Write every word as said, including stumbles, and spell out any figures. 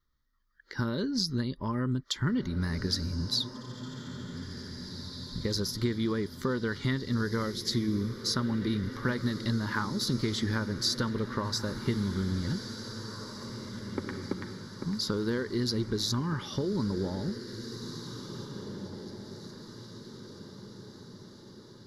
'Cause they are maternity magazines. I guess it's to give you a further hint in regards to someone being pregnant in the house, in case you haven't stumbled across that hidden room yet. Also, there is a bizarre hole in the wall.